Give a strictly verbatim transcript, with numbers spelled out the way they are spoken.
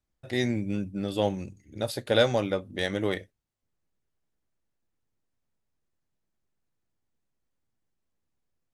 ايه النظام نفس الكلام ولا بيعملوا ايه؟